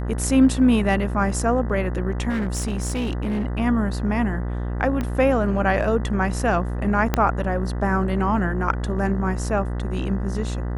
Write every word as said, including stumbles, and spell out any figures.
It seemed to me that if I celebrated the return of C C in an amorous manner, I would fail in what I owed to myself, and I thought that I was bound in honor not to lend myself to the imposition.